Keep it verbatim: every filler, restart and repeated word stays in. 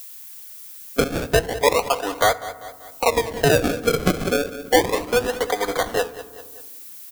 Por la facultad, a los medios de comunicación.